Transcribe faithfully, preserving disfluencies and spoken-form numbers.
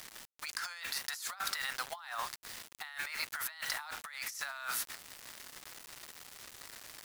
we could disrupt it in the wild and maybe prevent outbreaks of